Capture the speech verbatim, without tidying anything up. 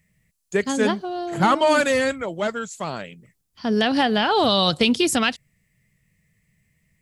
Dixon, hello. Come on in. The weather's fine. Hello, hello. Thank you so much.